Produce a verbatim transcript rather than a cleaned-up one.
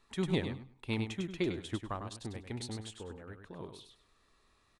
To him came two tailors who promised to make him some extraordinary clothes.